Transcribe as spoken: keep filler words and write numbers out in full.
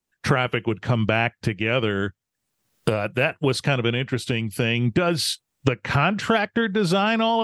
traffic would come back together. Uh, that was kind of an interesting thing. Does the contractor design all